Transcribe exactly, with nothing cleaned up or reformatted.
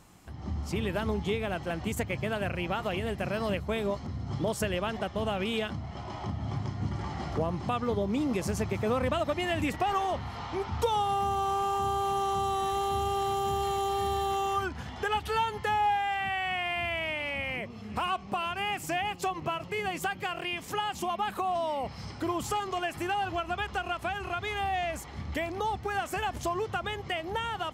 Sí, le dan un llega al atlantista que queda derribado ahí en el terreno de juego. No se levanta todavía. Juan Pablo Domínguez es el que quedó derribado. Que viene el disparo. ¡Gol del Atlante! Aparece Edson Partida y saca riflazo abajo, cruzando la estirada del guardameta Rafael Ramírez, que no puede hacer absolutamente nada.